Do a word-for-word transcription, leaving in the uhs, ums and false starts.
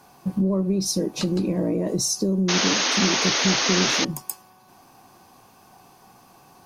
More research in the area is still needed to make a conclusion.